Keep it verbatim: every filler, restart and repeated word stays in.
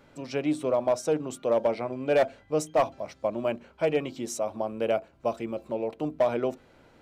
Ուժերի զորամասերն ու ստորաբաժանումները վստահ պաշտպանում են հայրենիքի սահմանները, վախի մթնոլորտում պահելով